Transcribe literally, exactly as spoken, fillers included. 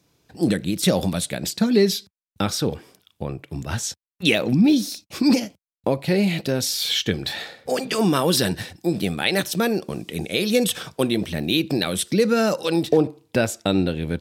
Da geht's ja auch um was ganz Tolles. Ach so, und um was? Ja, um mich. Okay, das stimmt. Und um Mausern, den Weihnachtsmann und den Aliens und den Planeten aus Glibber und... Und das andere wird